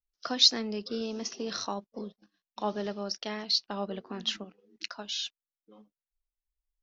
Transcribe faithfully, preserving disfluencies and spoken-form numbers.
کاش زندگی مثل یه خواب بود، قابل بازگشت و قابل کنترل. کاش